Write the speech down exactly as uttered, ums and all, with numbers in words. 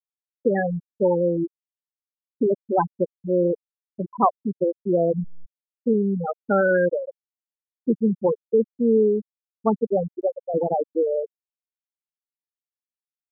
sharing stories to a collective group can help people feel seen or heard or speaking for issues. Once again, she doesn't know what I did.